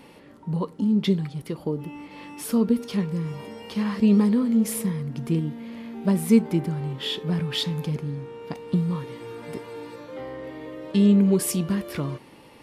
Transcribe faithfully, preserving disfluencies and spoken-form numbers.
با این جنایت خود ثابت کردند که اهریمنانی سنگ دل و ضد دانش و روشنگری و ایمانند. این مصیبت را